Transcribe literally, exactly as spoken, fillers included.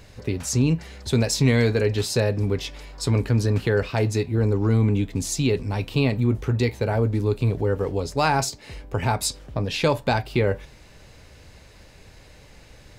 they had seen. So in that scenario that I just said, in which someone comes in here, hides it, you're in the room and you can see it and I can't, you would predict that I would be looking at wherever it was last, perhaps on the shelf back here.